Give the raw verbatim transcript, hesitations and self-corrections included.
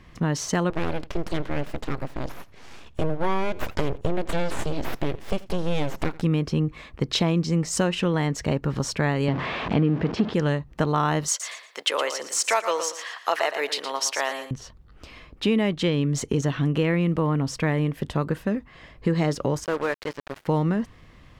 most celebrated contemporary photographers. In words and images, he has spent fifty years documenting the changing social landscape of Australia, and in particular the lives, the joys and the struggles of Aboriginal Australians. Juno Jeames is a Hungarian-born Australian photographer who has also worked as a performer,